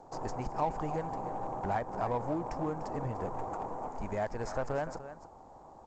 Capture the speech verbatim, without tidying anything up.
ist nicht aufregend, bleibt aber wohltuend im Hinterblick. Die Werte des Referenz